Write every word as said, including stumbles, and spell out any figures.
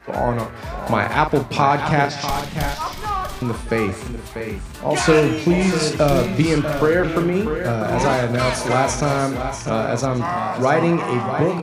on my Apple Podcast in the faith. Also, please uh, be in prayer for me uh, as I announced last time, uh, as I'm writing a book